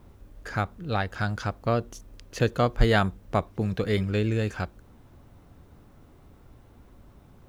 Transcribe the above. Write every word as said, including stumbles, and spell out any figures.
ครับหลายครั้งครับก็เชิดก็พยายามปรับปรุงตัวเองเรื่อยๆครับ